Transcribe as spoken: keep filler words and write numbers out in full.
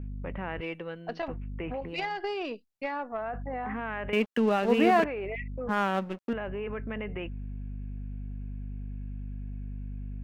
But हाँ red one अच्छा तो देख मूवी लिया। आ गई, क्या बात है यार। हाँ रेड टू आ वो गई भी है आ बट गई रेड टू। हाँ बिल्कुल आ गई है बट मैंने देख